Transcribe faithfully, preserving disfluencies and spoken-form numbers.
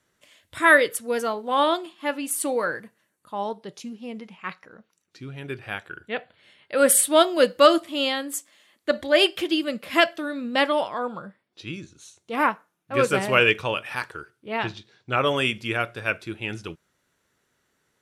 Pirates was a long, heavy sword called the two-handed hacker. Two-handed hacker. Yep. It was swung with both hands. The blade could even cut through metal armor. Jesus. Yeah. I guess that's bad. Why they call it hacker. Yeah. Not only do you have to have two hands to